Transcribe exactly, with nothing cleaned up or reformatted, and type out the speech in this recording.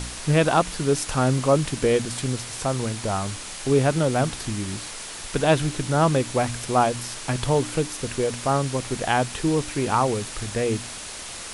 We had up to this time gone to bed as soon as the sun went down, for we had no lamps to use, but as we could now make wax lights, I told Fritz that we had found what would add two or three hours per day